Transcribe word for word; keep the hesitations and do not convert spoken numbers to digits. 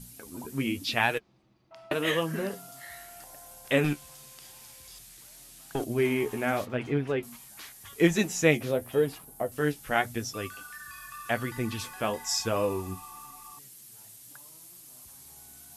we chatted a little bit, and we now like it was like it was insane because our first our first practice, like everything just felt so